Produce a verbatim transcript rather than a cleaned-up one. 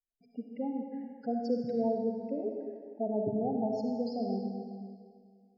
Бекиткен концептуалдыктын тарабынан басым жасаган.